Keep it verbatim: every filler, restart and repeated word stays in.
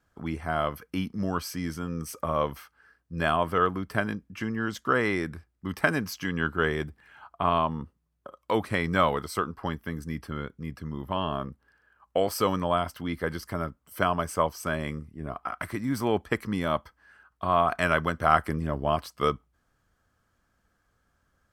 We have eight more seasons of now they're lieutenant junior's grade, lieutenant's junior grade. Um, okay, no, at a certain point things need to need to move on. Also, in the last week, I just kind of found myself saying, you know, I, I could use a little pick me up, uh, and I went back and you know watched the